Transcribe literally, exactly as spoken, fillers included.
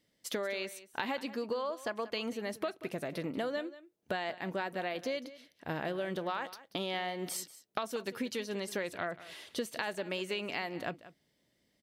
stories. I had to Google several things in this book because I didn't know them, but I'm glad that I did. Uh, I learned a lot. And also the creatures in these stories are just as amazing and uh,